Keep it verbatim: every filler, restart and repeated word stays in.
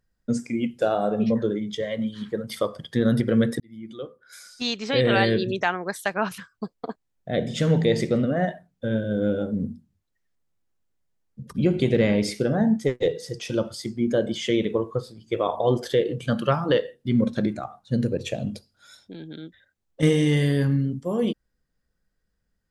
scritta del mondo dei geni che non ti fa, che non ti permette di dirlo. Sì, di solito la Eh, limitano questa cosa. eh, diciamo che secondo me ehm, io chiederei sicuramente se c'è la possibilità di scegliere qualcosa di- che va oltre il naturale, l'immortalità, cento per cento. Mhm. E poi